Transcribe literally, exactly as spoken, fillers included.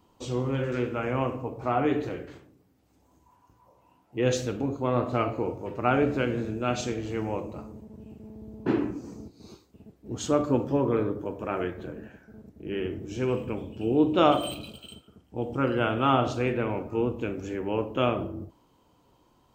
se uvjerili da je on popravitelj. Jeste bukvalno tako, popravitelj našeg života. U svakom pogledu popravitelj. I životnog puta opravlja nas da idemo putem života.